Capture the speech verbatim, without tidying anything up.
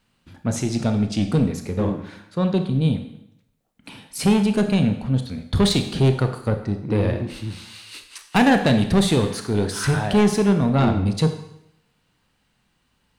まあ、政治家の道行くんですけど、うん、その時に政治家兼この人ね都市計画家って言って、うん、新たに都市を作る設計するのがめちゃ